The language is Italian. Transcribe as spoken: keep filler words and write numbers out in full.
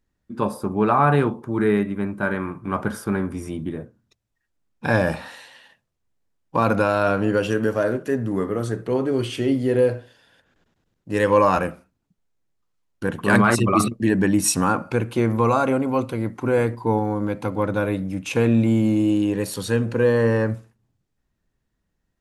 Piuttosto volare oppure diventare una persona invisibile? Eh, guarda, mi piacerebbe fare tutte e due, però se proprio devo scegliere, direi volare. Perché, Come anche mai se è volare? visibile è bellissima, eh, perché volare ogni volta che pure ecco, mi metto a guardare gli uccelli, resto sempre